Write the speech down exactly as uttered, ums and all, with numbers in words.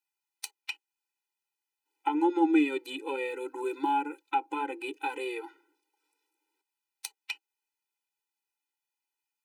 Ang'o momiyo ji ohero dwe mar apar gi ariyo?